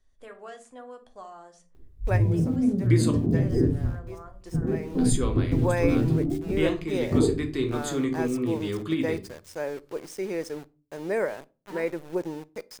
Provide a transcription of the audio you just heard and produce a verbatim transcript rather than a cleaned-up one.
There was no applause. Vi sono assioma e postulato e anche le cosiddette nozioni comuni di Euclide.